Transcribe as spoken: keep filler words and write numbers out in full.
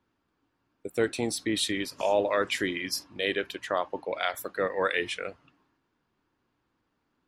The thirteen species all are trees, native to tropical Africa or Asia.